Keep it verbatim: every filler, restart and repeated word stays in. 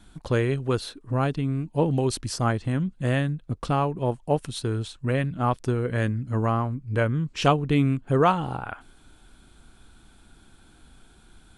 Clay was riding almost beside him, and a cloud of officers ran after and around them, shouting, "Hurrah!"